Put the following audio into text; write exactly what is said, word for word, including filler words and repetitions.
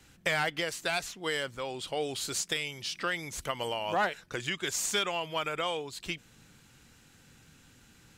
And I guess that's where those whole sustained strings come along. Right. Because you could sit on one of those, keep